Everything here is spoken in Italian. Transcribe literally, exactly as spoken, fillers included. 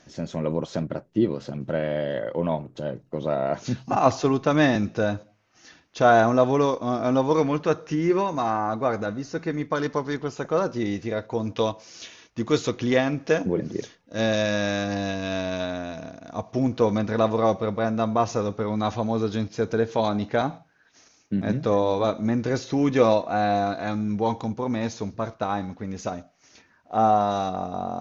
nel senso è un lavoro sempre attivo, sempre o no, cioè cosa... Ah, assolutamente. Cioè, è un lavoro, è un lavoro molto attivo, ma guarda, visto che mi parli proprio di questa cosa, ti, ti racconto di questo cliente. Volentieri. Eh, appunto, mentre lavoravo per brand ambassador per una famosa agenzia telefonica, ho Mhm. detto, "Va- mentre studio eh, è un buon compromesso, un part-time, quindi sai, ah,